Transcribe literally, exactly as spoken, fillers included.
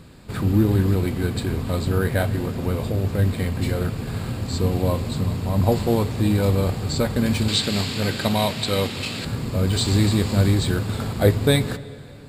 Really, really good too. I was very happy with the way the whole thing came together. So, uh, so I'm hopeful that the, uh, the the second engine is going to going to come out uh, uh, just as easy, if not easier. I think